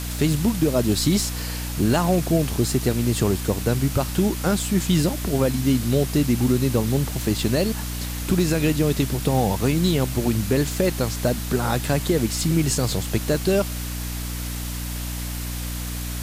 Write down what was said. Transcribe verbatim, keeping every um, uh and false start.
Facebook de Radio six. La rencontre s'est terminée sur le score d'un but partout, insuffisant pour valider une montée des Boulonnais dans le monde professionnel. Tous les ingrédients étaient pourtant réunis hein, pour une belle fête, un stade plein à craquer avec six mille cinq cents spectateurs.